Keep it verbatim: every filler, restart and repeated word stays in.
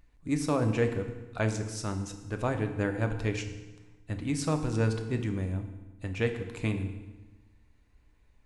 Esau and Jacob, Isaac's sons, divided their habitation, and Esau possessed Idumea, and Jacob Canaan.